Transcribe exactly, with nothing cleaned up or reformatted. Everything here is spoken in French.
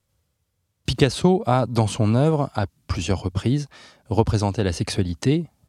Picasso a, dans son œuvre, à plusieurs reprises, représenté la sexualité,